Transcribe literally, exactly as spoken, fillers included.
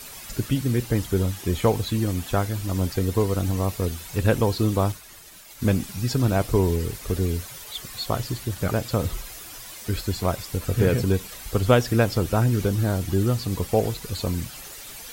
stabile midtbanespiller. Det er sjovt at sige om Xhaka, når man tænker på, hvordan han var for et halvt år siden bare. Men ligesom han er på, på det schweiziske ja. landshold, Østrig-Schweiz, der forfærder til lidt. På det schweiziske landshold, der er han jo den her leder, som går forrest, og som